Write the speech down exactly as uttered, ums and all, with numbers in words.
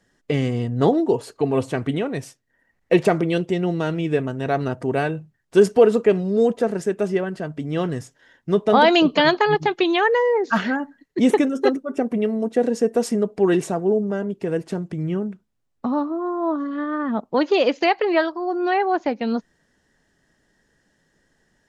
en hongos, como los champiñones. El champiñón tiene umami de manera natural. Entonces, por eso que muchas recetas llevan champiñones. No tanto ¡Ay, me por... encantan los champiñones! Ajá. Y es que no es tanto por champiñón muchas recetas, sino por el sabor umami que da el champiñón. Oh, wow. Oye, estoy aprendiendo algo nuevo, o sea, yo no